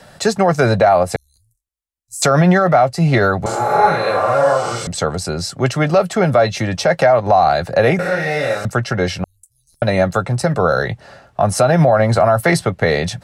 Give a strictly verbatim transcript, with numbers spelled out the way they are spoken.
just north of the Dallas area. The sermon you're about to hear was services, which we'd love to invite you to check out live at eight a.m. for traditional, seven a.m. for contemporary on Sunday mornings on our Facebook page.